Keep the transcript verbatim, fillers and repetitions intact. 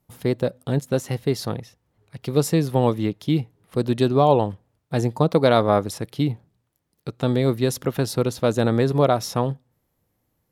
feita antes das refeições. A que vocês vão ouvir aqui foi do dia do aulão, mas enquanto eu gravava isso aqui, eu também ouvi as professoras fazendo a mesma oração